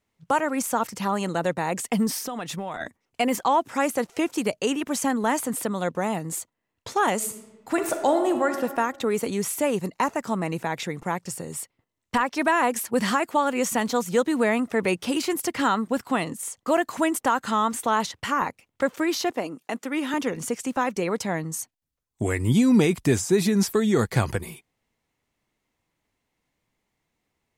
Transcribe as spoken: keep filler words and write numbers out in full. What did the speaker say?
buttery soft Italian leather bags, and so much more. And is all priced at fifty to eighty percent less than similar brands. Plus, Quince only works with factories that use safe and ethical manufacturing practices. Pack your bags with high-quality essentials you'll be wearing for vacations to come with Quince. Go to quince.com slash pack for free shipping and three sixty-five day returns. When you make decisions for your company,